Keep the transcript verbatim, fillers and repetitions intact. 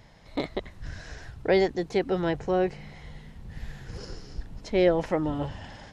right at the tip of my plug tail from a